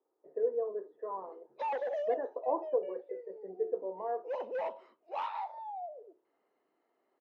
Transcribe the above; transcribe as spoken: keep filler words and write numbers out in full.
Ithuriel is strong. Let us also worship this invisible marvel.